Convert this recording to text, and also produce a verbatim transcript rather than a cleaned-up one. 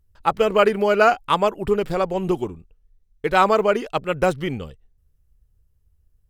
আপনার বাড়ির ময়লা আমার উঠোনে ফেলা বন্ধ করুন। এটা আমার বাড়ি, আপনার ডাস্টবিন নয়!